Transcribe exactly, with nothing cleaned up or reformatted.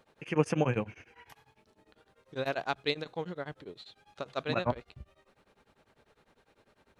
E que você morreu. Galera, aprenda como jogar Arpeus. Tá, tá aprendendo, Pack?